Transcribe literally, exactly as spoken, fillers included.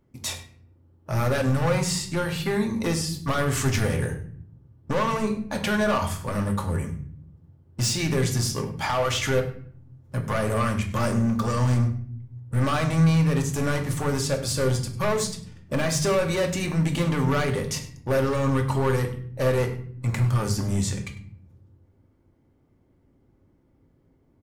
Uh, that noise you're hearing is my refrigerator. Normally, I turn it off when I'm recording. You see, there's this little power strip, a bright orange button glowing, reminding me that it's the night before this episode is to post, and I still have yet to even begin to write it, let alone record it, edit, and compose the music.